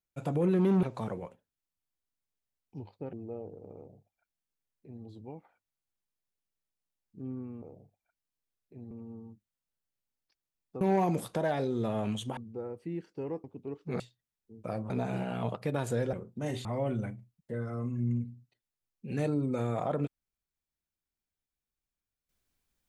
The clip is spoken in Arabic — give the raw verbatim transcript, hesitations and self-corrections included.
طب قول لي مين الكهربائي؟ مختار ال- المصباح. مم، مم، طب هو مخترع المصباح. طب في اختيارات، ممكن تقول اختيارات. ماشي. مم. طب انا كده هسألك، ماشي هقول لك. أم، نيل ارم.